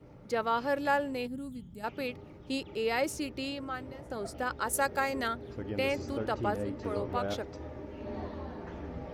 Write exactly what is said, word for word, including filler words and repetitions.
जवाहरलाल नेहरू विद्यापीठ ही AICTE मान्य संस्था आसा काय ना तें तूं तपासून पळोवपाक शकता?